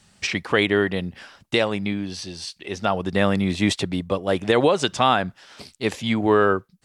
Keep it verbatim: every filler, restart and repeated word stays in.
industry cratered and daily news is is not what the daily news used to be. But like there was a time if you were